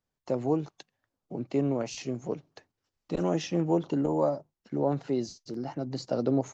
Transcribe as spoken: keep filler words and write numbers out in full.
فولت ومئتين وعشرين فولت. مئتين وعشرين فولت اللي هو الوان فيز اللي احنا بنستخدمه في